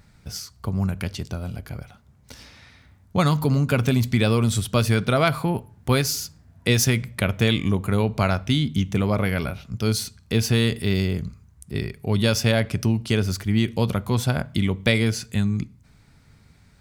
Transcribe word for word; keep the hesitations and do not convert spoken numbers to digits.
Es como una cachetada en la cara. Bueno, como un cartel inspirador en su espacio de trabajo, pues ese cartel lo creó para ti y te lo va a regalar. Entonces, ese, eh, eh, o ya sea que tú quieras escribir otra cosa y lo pegues en